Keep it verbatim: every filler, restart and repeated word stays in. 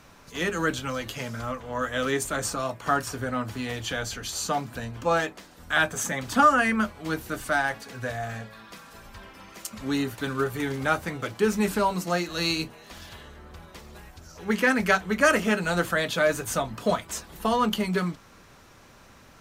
it originally came out, or at least I saw parts of it on V H S or something. But at the same time, with the fact that we've been reviewing nothing but Disney films lately, we kind of got we got to hit another franchise at some point. Fallen Kingdom